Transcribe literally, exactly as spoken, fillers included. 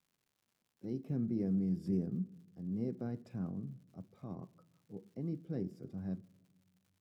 They can be a museum, a nearby town, a park, or any place that I have